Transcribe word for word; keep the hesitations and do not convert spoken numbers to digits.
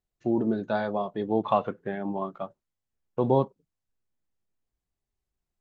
Food मिलता है वहाँ पे, वो खा सकते हैं हम वहाँ का। तो बहुत